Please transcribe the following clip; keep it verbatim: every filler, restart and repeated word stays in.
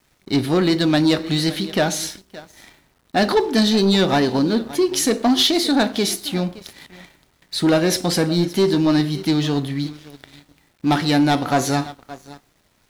et voler de manière plus efficace. Un groupe d'ingénieurs aéronautiques s'est penché sur la question, sous la responsabilité de mon invité aujourd'hui, Mariana Braza.